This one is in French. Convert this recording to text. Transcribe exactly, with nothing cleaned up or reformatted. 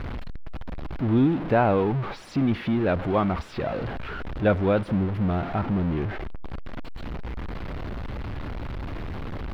Wu Dao signifie la voie martiale, la voie du mouvement harmonieux.